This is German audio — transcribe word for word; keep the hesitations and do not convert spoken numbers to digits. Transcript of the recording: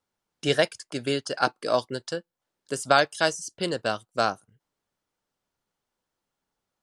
direkt gewählte Abgeordnete des Wahlkreises Pinneberg waren.